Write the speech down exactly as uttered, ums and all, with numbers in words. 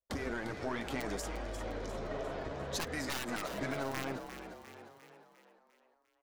Theater in Emporia, Kansas. Check these guys out. I've been in line.